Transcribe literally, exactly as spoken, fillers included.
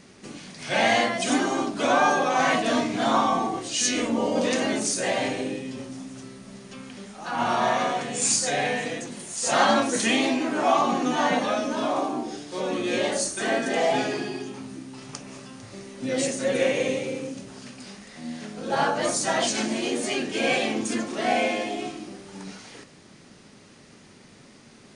Had to go, I don't know, she wouldn't say. I said something wrong, I don't know, for yesterday. Yesterday, love was such an easy game to play.